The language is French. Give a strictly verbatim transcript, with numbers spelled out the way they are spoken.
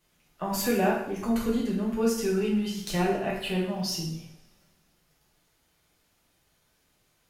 En cela, il contredit de nombreuses théories musicales actuellement enseignées.